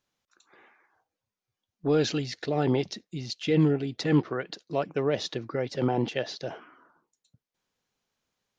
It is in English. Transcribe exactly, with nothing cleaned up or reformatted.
Worsley's climate is generally temperate like the rest of Greater Manchester.